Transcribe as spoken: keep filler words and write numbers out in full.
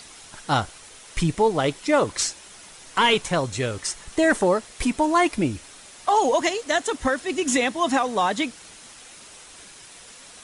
Uh, people like jokes. I tell jokes. Therefore, people like me. Oh, okay, that's a perfect example of how logic